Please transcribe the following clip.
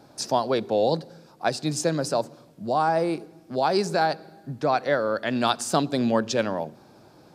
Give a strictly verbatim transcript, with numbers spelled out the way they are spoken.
font weight bold, I should need to say to myself, why, why is that dot error and not something more general?